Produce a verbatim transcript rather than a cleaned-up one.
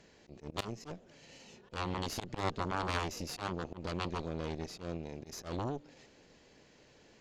Intendencia. El municipio tomó la decisión conjuntamente con la Dirección de Salud